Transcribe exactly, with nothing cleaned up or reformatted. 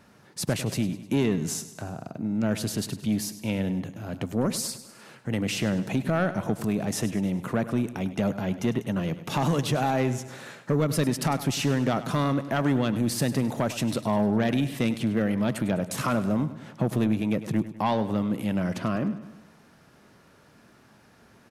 specialty is uh, narcissist abuse and uh, divorce. Her name is Sharon Pekar. Uh, hopefully I said your name correctly. I doubt I did, and I apologize. Her website is talks with sharon dot com. Everyone who sent in questions already, thank you very much. We got a ton of them. Hopefully we can get through all of them in our time.